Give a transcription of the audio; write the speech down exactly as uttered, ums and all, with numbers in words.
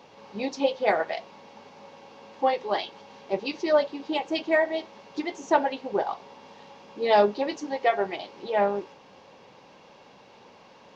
You take care of it. Point blank. If you feel like you can't take care of it, give it to somebody who will. You know, give it to the government. You know,